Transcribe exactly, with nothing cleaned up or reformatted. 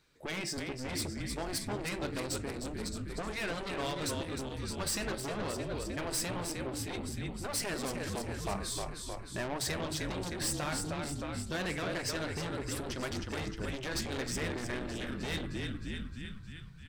Sequências, tudo isso, vão respondendo aquelas perguntas, vão gerando novas perguntas. Uma cena boa é uma cena onde não se resolve de forma fácil. É uma cena onde tem um obstáculo. Não é legal que a cena tenha um costume de mais de tempo. A gente já se lembra dele.